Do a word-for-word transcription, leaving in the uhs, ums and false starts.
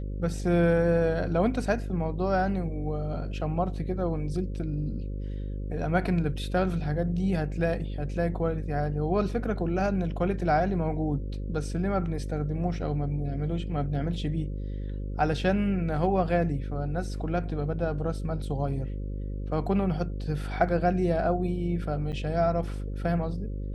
بس آه، لو انت ساعدت في الموضوع يعني وشمرت كده ونزلت ال... الاماكن اللي بتشتغل في الحاجات دي، هتلاقي هتلاقي كواليتي عالي. هو الفكرة كلها ان الكواليتي العالي موجود، بس ليه ما بنستخدموش او ما بنعملوش ما بنعملش بيه؟ علشان هو غالي، فالناس كلها بتبقى بدأ براس مال صغير، فكونه نحط في حاجة غالية قوي فمش هيعرف. فاهم قصدي؟